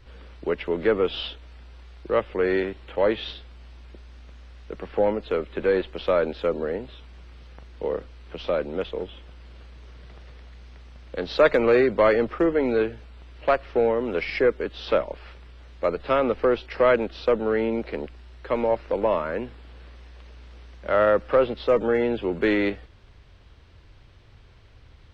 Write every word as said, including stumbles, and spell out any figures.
which will give us roughly twice the performance of today's Poseidon submarines, or Poseidon missiles. And secondly, by improving the platform, the ship itself. By the time the first Trident submarine can come off the line, our present submarines will be